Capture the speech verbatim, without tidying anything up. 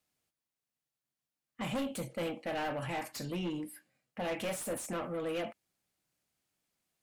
I hate to think that I will have to leave, but I guess that's not really up